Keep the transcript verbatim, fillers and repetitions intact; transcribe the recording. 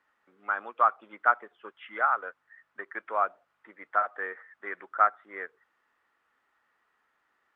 mai mult o activitate socială decât o activitate de educație